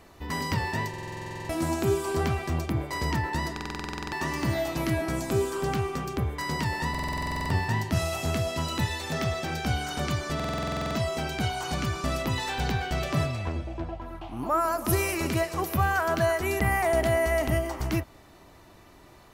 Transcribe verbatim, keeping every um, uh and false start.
माजी के उफान